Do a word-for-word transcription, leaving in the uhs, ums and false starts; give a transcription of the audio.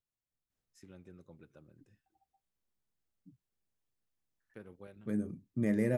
Sí, lo entiendo completamente. Pero bueno, Bueno, me alegra